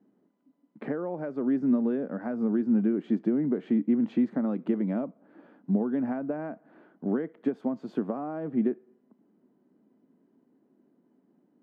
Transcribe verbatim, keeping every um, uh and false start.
Carol has a reason to live, or has a reason to do what she's doing, but she even she's kind of like giving up. Morgan had that. Rick just wants to survive. He did.